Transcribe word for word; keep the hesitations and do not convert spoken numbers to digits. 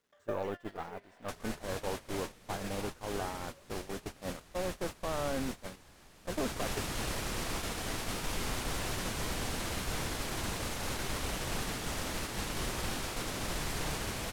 zoology lab is not comparable to a biomedical lab, so we depend on pressure funds and, and those types of things.